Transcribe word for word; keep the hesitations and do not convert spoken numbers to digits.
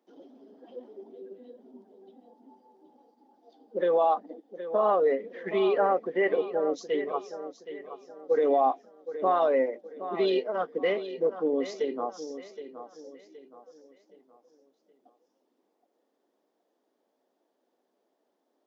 これはファーウェイフリーアークで録音しています。これはファーウェイフリーアークで録音しています。